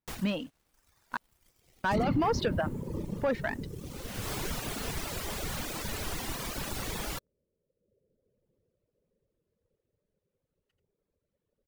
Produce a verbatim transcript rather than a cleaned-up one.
Me. I love most of them. Boyfriend.